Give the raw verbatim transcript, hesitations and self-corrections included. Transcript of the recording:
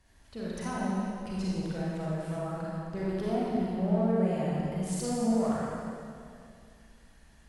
To a time, continued Grandfather Frog, there began to be more land, and still more.